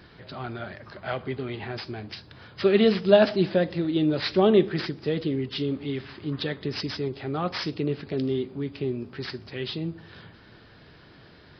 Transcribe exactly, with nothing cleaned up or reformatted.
on the albedo enhancement. So it is less effective in the strongly precipitating regime if injected C C N cannot significantly weaken precipitation.